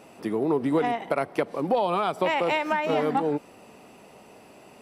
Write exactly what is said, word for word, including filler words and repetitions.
Uno di quelli eh. per acchiappare. Buono, eh, sto eh, per... eh, ma io... eh, buon...